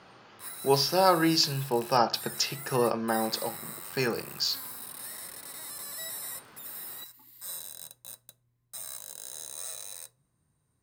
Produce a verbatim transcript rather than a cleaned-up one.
Was there a reason for that particular amount of feelings?